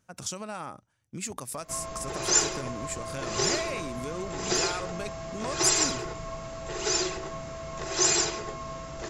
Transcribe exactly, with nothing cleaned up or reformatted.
תחשוב על ה... מישהו קפץ קצת קצת על מישהו אחר. היי! והוא גר במוצקין.